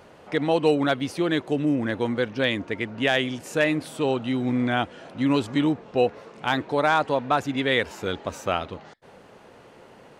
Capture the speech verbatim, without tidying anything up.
In che modo una visione comune, convergente, che dia il senso di, un, di uno sviluppo ancorato a basi diverse del passato.